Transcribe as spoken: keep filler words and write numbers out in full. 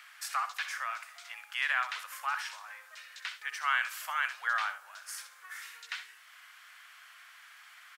stopped the truck and get out with a flashlight to try and find where I was.